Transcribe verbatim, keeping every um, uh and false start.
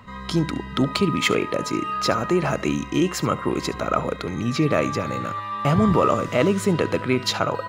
কিন্তু দুঃখের বিষয় এটা যে যাদের হাতেই এক্স মার্ক রয়েছে তারা হয়তো নিজেরাই জানে না। এমন বলা হয় আলেকজান্ডার দ্য গ্রেট ছাড়াও